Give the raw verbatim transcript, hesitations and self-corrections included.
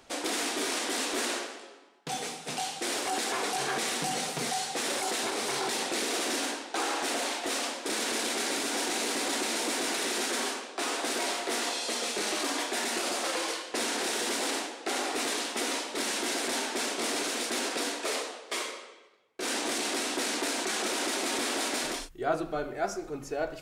Ja, also beim ersten Konzert, ich